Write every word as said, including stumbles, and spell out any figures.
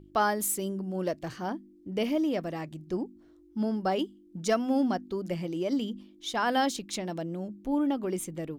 ಪಾಲ್ ಸಿಂಗ್ ಮೂಲತಃ ದೆಹಲಿಯವರಾಗಿದ್ದು, ಮುಂಬೈ, ಜಮ್ಮು ಮತ್ತು ದೆಹಲಿಯಲ್ಲಿ ಶಾಲಾ ಶಿಕ್ಷಣವನ್ನು ಪೂರ್ಣಗೊಳಿಸಿದರು.